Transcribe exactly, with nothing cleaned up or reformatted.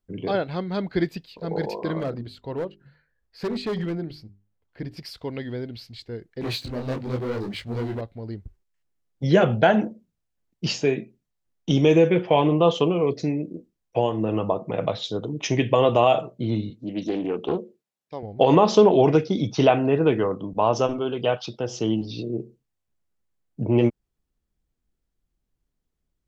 Öyle. Aynen hem hem kritik hem kritiklerin verdiği bir skor var. Senin şeye güvenir misin? Kritik skoruna güvenir misin? İşte eleştirmenler buna böyle demiş. Buna bir bakmalıyım. Ya ben işte IMDb puanından sonra Rotten puanlarına bakmaya başladım. Çünkü bana daha iyi gibi geliyordu. Tamam. Ondan sonra oradaki ikilemleri de gördüm. Bazen böyle gerçekten seyircinin